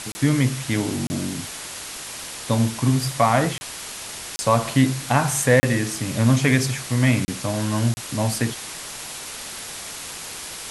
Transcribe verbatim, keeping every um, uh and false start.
o filme que o Tom Cruise faz, só que a série, assim, eu não cheguei a assistir o filme ainda, então não, não sei.